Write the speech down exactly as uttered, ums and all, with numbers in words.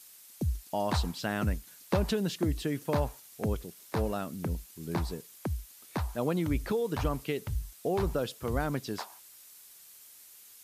Awesome sounding. Don't turn the screw too far or it'll fall out and you'll lose it. Now when you record the drum kit, all of those parameters